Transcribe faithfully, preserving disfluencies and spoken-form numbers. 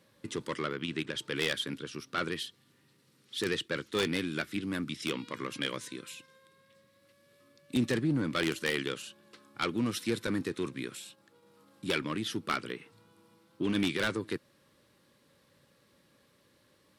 hecho por la bebida y las peleas entre sus padres, se despertó en él la firme ambición por los negocios. Intervino en varios de ellos, algunos ciertamente turbios, y al morir su padre, un emigrado que